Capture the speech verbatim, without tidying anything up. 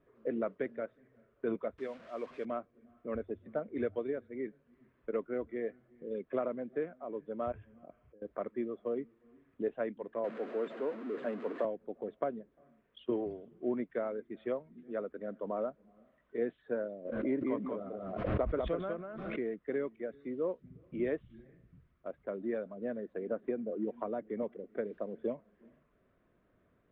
en las becas de educación a los que más lo necesitan, y le podría seguir, pero creo que eh, claramente a los demás eh, partidos hoy les ha importado poco esto, les ha importado poco España. Su única decisión, ya la tenían tomada, es uh, ir contra esta persona que creo que ha sido y es hasta el día de mañana y seguirá siendo, y ojalá que no prospere esta moción,